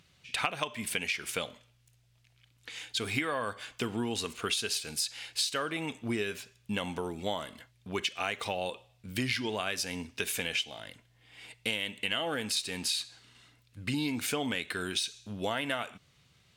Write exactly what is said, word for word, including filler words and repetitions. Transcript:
how to help you finish your film. So here are the rules of persistence, starting with number one, which I call visualizing the finish line. And in our instance, being filmmakers, why not